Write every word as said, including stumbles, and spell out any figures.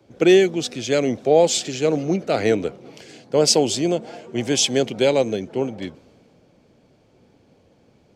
Empregos que geram impostos, que geram muita renda. Então essa usina, o investimento dela em torno de